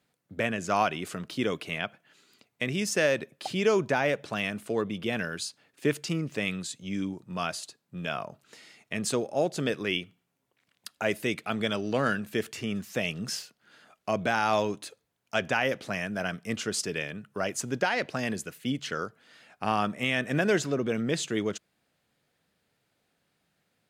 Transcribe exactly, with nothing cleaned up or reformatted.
Ben Azadi from Keto Camp, and he said, Keto Diet Plan for Beginners, fifteen things you must know. And so ultimately, I think I'm going to learn fifteen things about a diet plan that I'm interested in, right? So the diet plan is the feature. Um, and, and then there's a little bit of mystery, which